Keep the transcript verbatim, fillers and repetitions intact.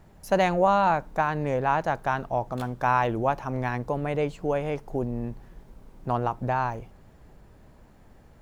แสดงว่าการเหนื่อยล้าจากการออกกำลังกายหรือว่าทำงานก็ไม่ได้ช่วยให้คุณนอนหลับได้